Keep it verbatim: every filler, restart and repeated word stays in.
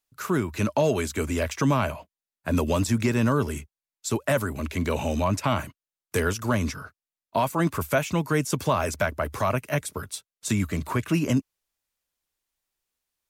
Crew can always go the extra mile, and the ones who get in early so everyone can go home on time. There's Grainger, offering professional-grade supplies backed by product experts so you can quickly and